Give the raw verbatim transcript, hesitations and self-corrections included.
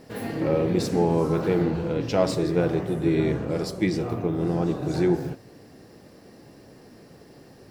Mi smo v tem času izvedli tudi razpis za tako imenovani poziv